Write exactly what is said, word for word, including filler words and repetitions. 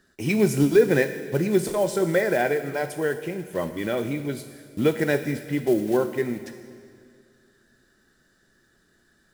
he was living it, but he was also mad at it, and that's where it came from. You know, he was looking at these people working